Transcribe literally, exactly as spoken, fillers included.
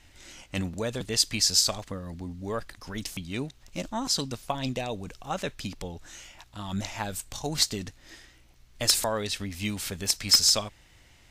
and whether this piece of software would work great for you, and also to find out what other people um, have posted as far as review for this piece of software.